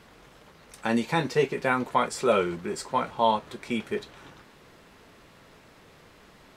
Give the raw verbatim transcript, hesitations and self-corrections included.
and you can take it down quite slow, but it's quite hard to keep it